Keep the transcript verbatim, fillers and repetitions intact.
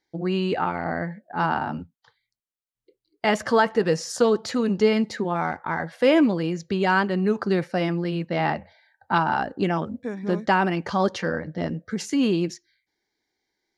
we are, um, as collectivists, so tuned in to our, our families beyond a nuclear family that, uh, you know, mm-hmm. the dominant culture then perceives.